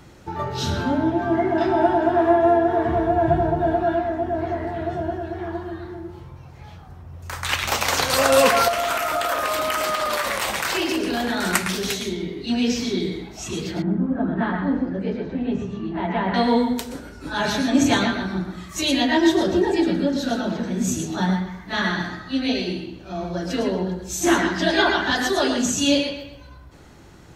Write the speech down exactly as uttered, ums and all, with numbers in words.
这首歌呢，就是因为是写成都的嘛，那杜甫的这首《春夜喜曲》大家都耳熟能详，所以呢，当时我听到这首歌的时候呢，我就很喜欢。那因为呃，我就想着要把它做一些。